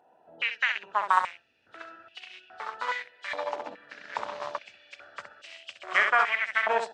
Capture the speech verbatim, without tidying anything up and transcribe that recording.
Esta información. Esta viene siendo